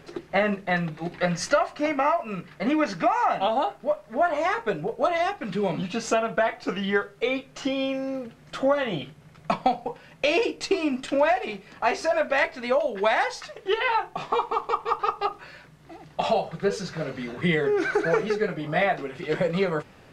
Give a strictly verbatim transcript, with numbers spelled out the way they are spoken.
and and and stuff came out, and and he was gone. Uh huh. What what happened? What what happened to him? You just sent him back to the year eighteen twenty. Oh, eighteen twenty? I sent him back to the old West? Yeah. Oh, this is gonna be weird. Boy, he's gonna be mad when he, when he ever.